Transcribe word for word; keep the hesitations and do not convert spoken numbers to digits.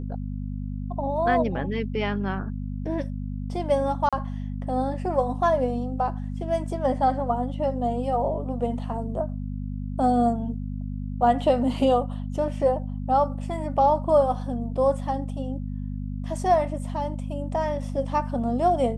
的。哦，那你们那边呢？嗯，这边的话，可能是文化原因吧，这边基本上是完全没有路边摊的，嗯，完全没有，就是，然后甚至包括有很多餐厅，它虽然是餐厅，但是它可能六点